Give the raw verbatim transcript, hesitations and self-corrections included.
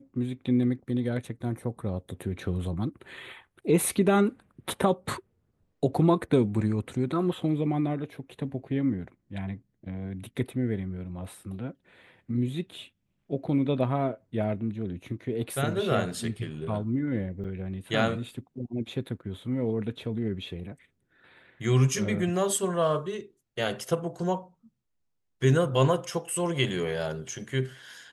Müzik dinlemek beni gerçekten çok rahatlatıyor çoğu zaman. Eskiden kitap okumak da buraya oturuyordu ama son zamanlarda çok kitap okuyamıyorum. Yani e, dikkatimi veremiyorum aslında. Müzik o konuda daha yardımcı oluyor. Çünkü ekstra bir Bende de şey aynı yapmaya gerek şekilde. kalmıyor ya böyle hani sadece Yani işte kulağına bir şey takıyorsun ve orada çalıyor bir şeyler. yorucu bir E, günden sonra abi, yani kitap okumak bana, bana çok zor geliyor yani. Çünkü